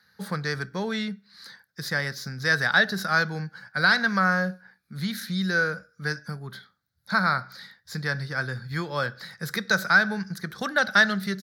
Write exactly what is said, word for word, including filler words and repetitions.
von David Bowie ist ja jetzt ein sehr, sehr altes Album. Alleine mal, wie viele, na gut, haha, sind ja nicht alle, You All. Es gibt das Album, es gibt hunderteinundvierzig